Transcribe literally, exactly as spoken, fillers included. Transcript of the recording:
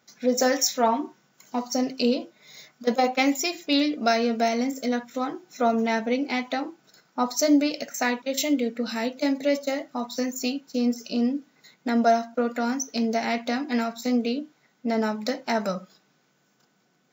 results from option A, the vacancy filled by a valence electron from neighboring atom. Option B, excitation due to high temperature. Option C, change in number of protons in the atom. And option D, none of the above.